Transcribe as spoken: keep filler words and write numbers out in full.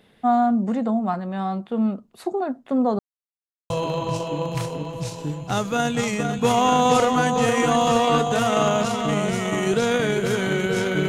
아, 물이 너무 많으면 좀 소금을 좀 더 اولین بار من که یادم میره